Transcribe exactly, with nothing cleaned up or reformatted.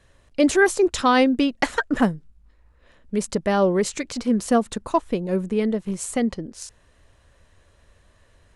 Interesting time be... Mister Bell restricted himself to coughing over the end of his sentence.